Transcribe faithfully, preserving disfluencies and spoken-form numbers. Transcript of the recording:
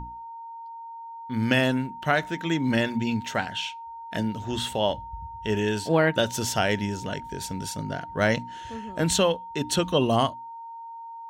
men, practically men being trash, and whose fault it is or, that society is like this and this and that, right? Mm-hmm. And so it took a lot